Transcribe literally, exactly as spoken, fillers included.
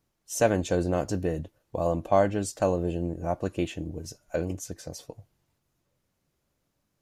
Seven chose not to bid, while Imparja's television application was unsuccessful.